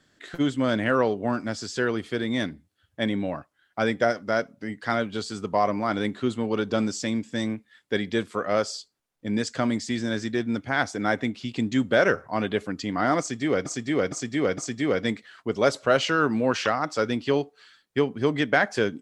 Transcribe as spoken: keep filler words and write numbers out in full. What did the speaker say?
Kuzma and Harrell weren't necessarily fitting in anymore. I think that that kind of just is the bottom line. I think Kuzma would have done the same thing that he did for us in this coming season as he did in the past. And I think he can do better on a different team. I honestly do. I honestly do. I honestly do. I honestly do. I think with less pressure, more shots, I think he'll he'll he'll get back to